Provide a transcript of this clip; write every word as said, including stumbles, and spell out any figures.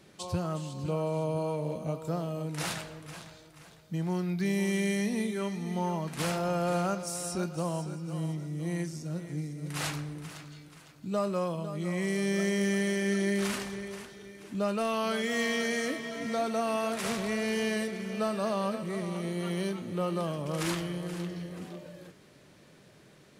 استملا اقل میموندی و مادر صدا میزدی لالایی لالایی لالایی لالایی لالایی